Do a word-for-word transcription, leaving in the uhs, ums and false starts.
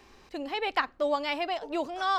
ถึงให้ไปกักตัวไงให้ไปอยู่ข้างนอก